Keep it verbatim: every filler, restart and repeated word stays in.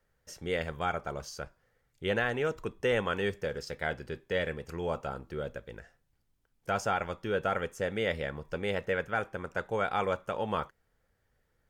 miehen vartalossa, ja näen jotkut teeman yhteydessä käytetyt termit luotaan työtävinä. Tasa-arvotyö tarvitsee miehiä, mutta miehet eivät välttämättä koe aluetta omaksi.